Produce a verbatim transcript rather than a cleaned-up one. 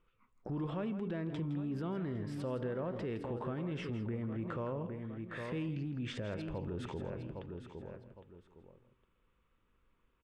گروه‌هایی بودن که میزان صادرات کوکائینشون به امریکا خیلی بیشتر از پابلو اسکوبار.